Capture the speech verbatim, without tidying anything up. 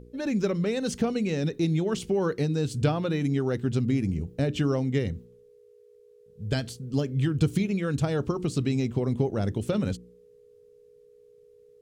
admitting that a man is coming in in your sport and that's dominating your records and beating you at your own game. That's like you're defeating your entire purpose of being a quote unquote radical feminist.